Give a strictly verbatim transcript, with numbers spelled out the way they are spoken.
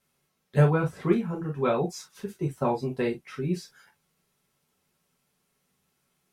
There were three hundred wells, fifty thousand date trees